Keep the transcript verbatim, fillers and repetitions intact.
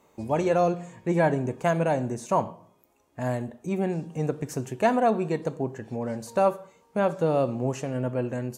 worry at all regarding the camera in this ROM. And even in the Pixel three camera, we get the portrait mode and stuff. We have the motion enabled and